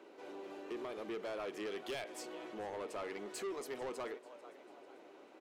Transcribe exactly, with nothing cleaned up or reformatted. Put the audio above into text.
it might not be a bad idea to get more holo-targeting. Two, it lets me holo-target